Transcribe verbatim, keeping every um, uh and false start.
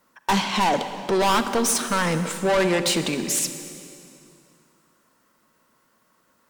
Ahead, block those time for your to-dos.